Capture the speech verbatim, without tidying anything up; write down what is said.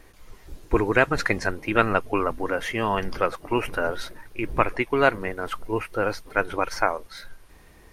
Programes que incentiven la col·laboració entre els clústers i particularment els clústers transversals.